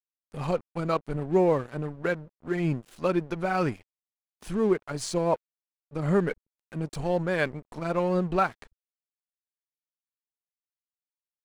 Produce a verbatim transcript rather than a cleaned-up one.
The hut went up in a roar, and a red rain flooded the valley. Through it I saw the hermit and a tall man clad all in black.